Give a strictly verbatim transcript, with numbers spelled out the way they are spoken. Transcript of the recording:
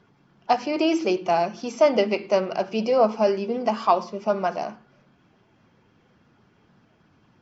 A few days later, he sent the victim a video of her leaving the house with her mother.